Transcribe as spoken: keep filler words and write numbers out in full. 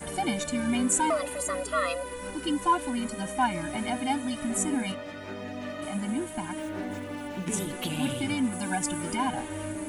Finished, he remained silent for some time, looking thoughtfully into the fire and evidently considering and the new fact would fit in with the rest of the data.